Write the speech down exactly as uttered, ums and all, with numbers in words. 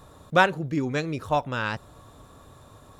บ้านครูบิวแม่งมีคอกม้า